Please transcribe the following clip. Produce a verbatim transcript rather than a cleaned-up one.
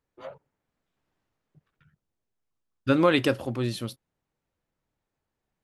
Donne-moi les quatre propositions.